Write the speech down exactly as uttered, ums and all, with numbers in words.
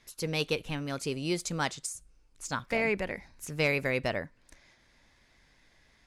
to make it chamomile tea. If you use too much, it's it's not good. Very bitter. It's very, very bitter.